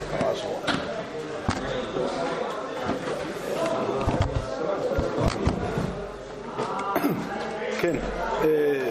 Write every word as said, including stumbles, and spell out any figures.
כן.